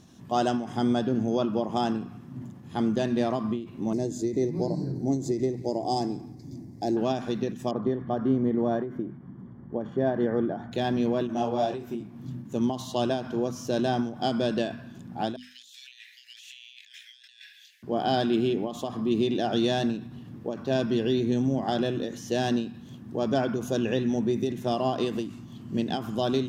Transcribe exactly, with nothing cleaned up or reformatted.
قال محمد هو البرهان حمدا لرب منزل القرآن منزل القرآن الواحد الفرد القديم الوارث وشارع الأحكام والموارث ثم الصلاة والسلام أبدا على وآله وصحبه الأعيان وتابعيهم على الإحسان وبعد فالعلم بذي الفرائض من أفضل